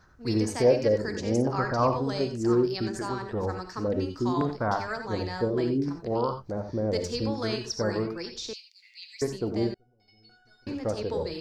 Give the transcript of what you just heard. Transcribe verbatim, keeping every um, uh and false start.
We decided to purchase our table legs on Amazon from a company called Carolina Leg Company. The table legs were in great shape and we received them in the table base.